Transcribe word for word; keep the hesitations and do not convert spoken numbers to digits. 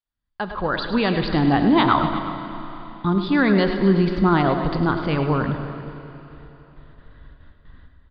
Of course, we understand that now. On hearing this, Lizzie smiled but did not say a word.